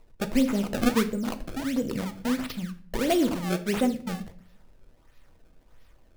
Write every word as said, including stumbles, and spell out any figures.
The princess gathered them up tenderly and thanked him, blazing with resentment.